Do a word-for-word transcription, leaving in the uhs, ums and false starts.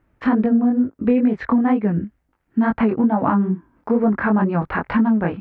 सानदोंमोन बे मेचखौ नायगोन, नाथाय उनाव आं गुबुन खामानियाव थाबथानांबाय।